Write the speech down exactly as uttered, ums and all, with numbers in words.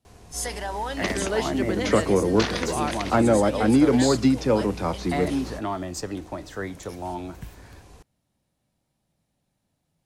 Se grabó en el relationship with him. Truckload of work. I know. I, I need a more detailed autopsy. And an I M N seventy point three Geelong